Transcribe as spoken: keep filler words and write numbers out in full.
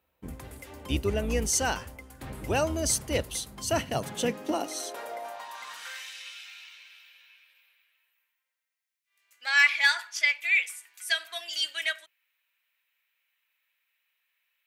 Dito lang yan sa Wellness Tips sa Health Check Plus. Mga health checkers, ten thousand na po